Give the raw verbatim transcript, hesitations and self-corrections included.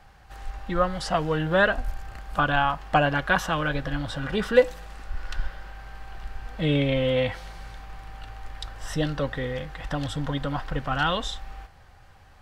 Y vamos a volver para, para la casa ahora que tenemos el rifle. Eh, siento que, que estamos un poquito más preparados.